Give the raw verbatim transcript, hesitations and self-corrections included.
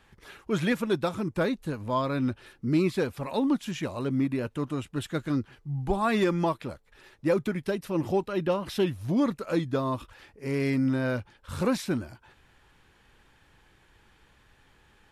Ons leef in 'n dag en tyd waarin mense, veral met sosiale media tot ons beskikking, baie maklik die autoriteit van God uitdaag, sy woord uitdaag en uh, Christene